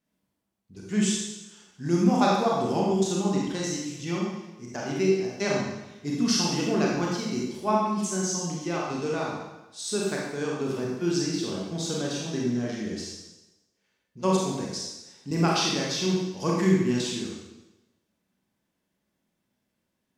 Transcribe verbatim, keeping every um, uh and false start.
De plus, le moratoire de remboursement des prêts étudiants est arrivé à terme et touche environ la moitié des trois mille cinq cents milliards de dollars. Ce facteur devrait peser sur la consommation des ménages U S. Dans ce contexte, les marchés d'actions reculent bien sûr.